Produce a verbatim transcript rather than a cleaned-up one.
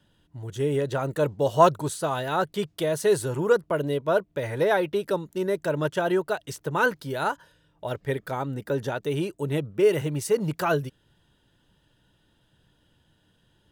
मुझे यह जानकर बहुत गुस्सा आया कि कैसे ज़रूरत पड़ने पर पहले आई टी कंपनी ने कर्मचारियों का इस्तेमाल किया और फिर काम निकल जाते ही उन्हें बेरहमी से निकाल दिया।